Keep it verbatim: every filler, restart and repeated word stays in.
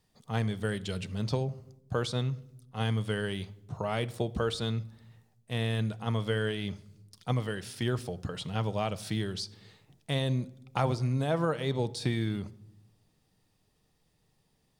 I'm a very judgmental person. I'm a very prideful person, and I'm a very, I'm a very fearful person. I have a lot of fears, and I was never able to